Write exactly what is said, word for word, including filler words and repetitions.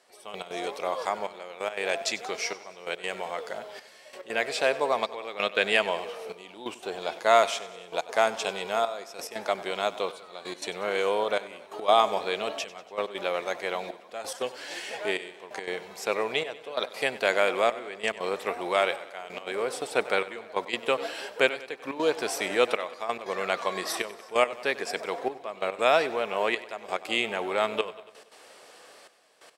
zona, digo, trabajamos, la verdad, era chico yo cuando veníamos acá. Y en aquella época me acuerdo que no teníamos ni luces en las calles, ni en las canchas, ni nada, y se hacían campeonatos a las diecinueve horas y jugábamos de noche, me acuerdo, y la verdad que era un gustazo, eh, porque se reunía toda la gente acá del barrio y veníamos de otros lugares acá, ¿no? Digo, eso se perdió un poquito, pero este club este siguió trabajando con una comisión fuerte que se preocupa, en verdad, y bueno, hoy estamos aquí inaugurando